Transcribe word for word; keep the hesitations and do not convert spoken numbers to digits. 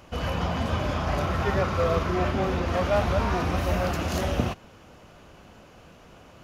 dua puluh